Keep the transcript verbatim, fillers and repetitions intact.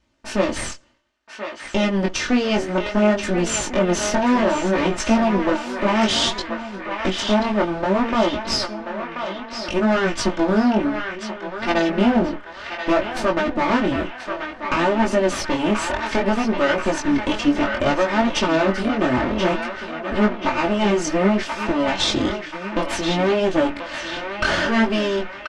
This. In the trees and the plants and the, and the soil, it's getting refreshed. It's getting a moment in order to bloom. And I knew that for my body, I was in a space after giving birth, as if you've ever had a child, you know, like, your body is very fleshy. It's very, like, curvy,